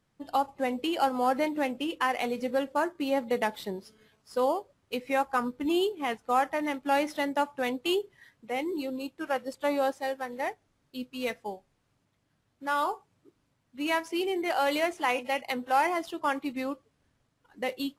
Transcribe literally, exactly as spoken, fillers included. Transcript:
of twenty or more than twenty are eligible for P F deductions. So if your company has got an employee strength of twenty, then you need to register yourself under E P F O. Now we have seen in the earlier slide that employer has to contribute the equal